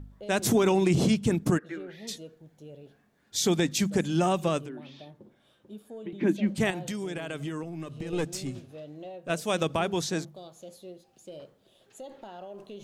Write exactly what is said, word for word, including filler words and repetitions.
That's what only He can produce, so that you could love others. Because you can't do it out of your own ability. That's why the Bible says,